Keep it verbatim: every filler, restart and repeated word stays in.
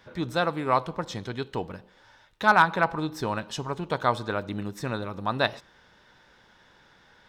più zero virgola otto per cento di ottobre. Cala anche la produzione, soprattutto a causa della diminuzione della domanda estera.